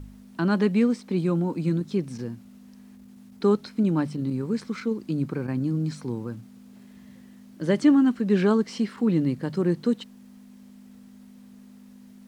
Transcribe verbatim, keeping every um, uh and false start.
Она добилась приема Янукидзе. Тот внимательно ее выслушал и не проронил ни слова. Затем она побежала к Сейфуллиной, которая тотчас